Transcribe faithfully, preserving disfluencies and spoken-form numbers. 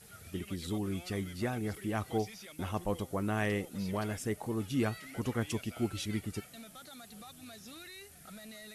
Kipindi kizuri cha Ijali Afya Yako, na hapa utakuwa naye mwana saikolojia kutoka chuo kikuu kishiriki cha